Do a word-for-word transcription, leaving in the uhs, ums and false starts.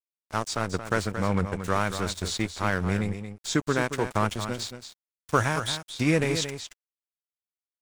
outside the present moment that drives us to seek higher meaning, supernatural consciousness? Perhaps D N A